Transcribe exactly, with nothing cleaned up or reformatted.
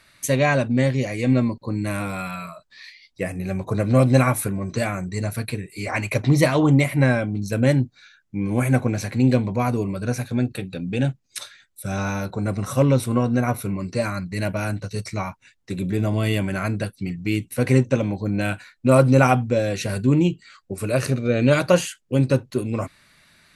لسه جاي على دماغي ايام لما كنا، يعني لما كنا بنقعد نلعب في المنطقه عندنا. فاكر يعني كانت ميزه قوي ان احنا من زمان، من واحنا كنا ساكنين جنب بعض والمدرسه كمان كانت جنبنا. فكنا بنخلص ونقعد نلعب في المنطقه عندنا، بقى انت تطلع تجيب لنا ميه من عندك من البيت. فاكر انت لما كنا نقعد نلعب شهدوني وفي الاخر نعطش وانت ت- نروح